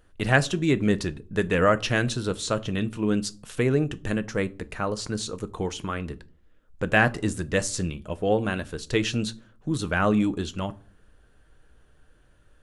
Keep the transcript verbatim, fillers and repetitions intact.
It has to be admitted that there are chances of such an influence failing to penetrate the callousness of the coarse-minded, but that is the destiny of all manifestations whose value is not